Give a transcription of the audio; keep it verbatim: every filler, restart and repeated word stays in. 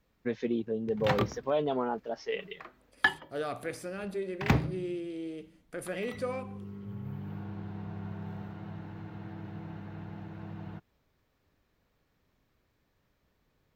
preferito in The Boys, poi andiamo a un'altra serie. Allora, personaggio di, di preferito?